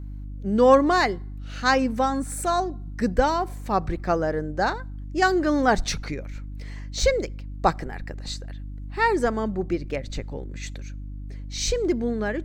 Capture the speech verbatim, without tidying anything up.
normal hayvansal gıda fabrikalarında yangınlar çıkıyor. Şimdi bakın arkadaşlar, her zaman bu bir gerçek olmuştur. Şimdi bunları